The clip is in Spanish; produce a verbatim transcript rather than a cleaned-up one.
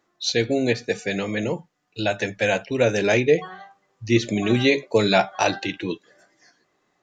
Según este fenómeno, la temperatura del aire disminuye con la altitud.